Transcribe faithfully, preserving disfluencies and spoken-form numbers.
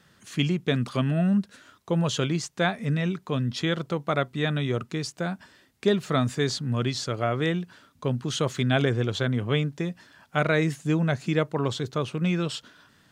Philippe Entremont como solista en el concierto para piano y orquesta que el francés Maurice Ravel compuso a finales de los años veinte a raíz de una gira por los Estados Unidos,